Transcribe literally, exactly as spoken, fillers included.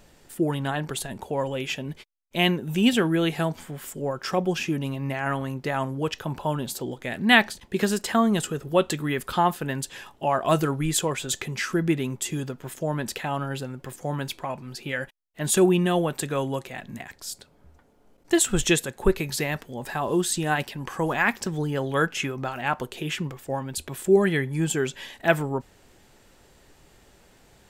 forty-nine percent correlation. And these are really helpful for troubleshooting and narrowing down which components to look at next, because it's telling us with what degree of confidence are other resources contributing to the performance counters and the performance problems here, and so we know what to go look at next. This was just a quick example of how O C I can proactively alert you about application performance before your users ever report.